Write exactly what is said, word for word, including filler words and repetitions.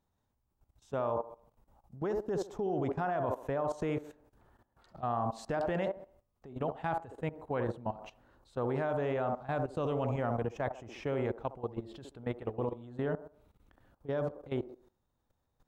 So with this tool, we kind of have a fail-safe um, step in it that you don't have to think quite as much. So we have a, um, I have this other one here. I'm going to actually show you a couple of these just to make it a little easier. We have a